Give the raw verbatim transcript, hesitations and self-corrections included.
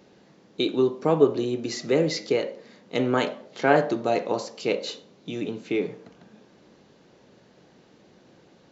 it will probably be very scared and might try to bite or scratch you in fear